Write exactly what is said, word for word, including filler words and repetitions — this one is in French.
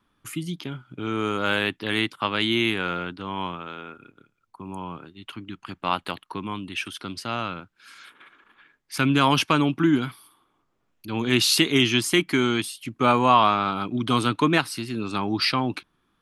physique, hein, heu, à être aller travailler, heu, dans, heu, comment, heu, des trucs de préparateur de commandes, des choses comme ça, heu, ça me dérange pas non plus, hein. Donc et je sais et je sais que si tu peux avoir un ou dans un commerce, tu sais, dans un Auchan ou